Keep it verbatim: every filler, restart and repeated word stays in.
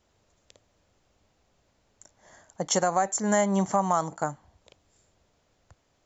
очаровательная нимфоманка